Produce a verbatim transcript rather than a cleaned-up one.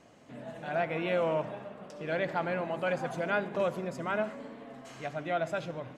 La verdad que Diego y La Oreja me dieron un motor excepcional todo el fin de semana, y a Santiago Lasalle por,